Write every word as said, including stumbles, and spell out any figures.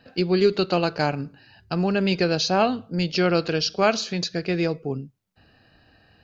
i bulliu tota la carn, amb una mica de sal, mitja hora o tres quarts fins que quedi al punt.